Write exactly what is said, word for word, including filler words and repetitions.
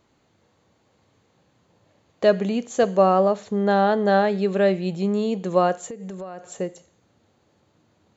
таблица балов на на евровидении двадцать двадцать